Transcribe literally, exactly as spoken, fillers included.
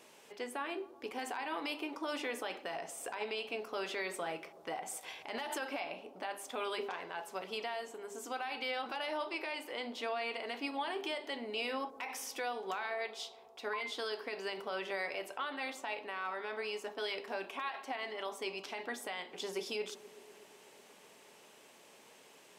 design because I don't make enclosures like this. I make enclosures like this, and that's okay. That's totally fine. That's what he does, and this is what I do. But I hope you guys enjoyed, and if you want to get the new extra large Tarantula Cribs enclosure, it's on their site now. Remember, use affiliate code C A T ten. It'll save you ten percent, which is a huge